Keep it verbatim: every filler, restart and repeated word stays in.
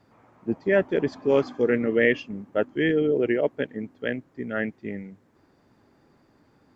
The theatre is closed for renovation, but will reopen in twenty nineteen.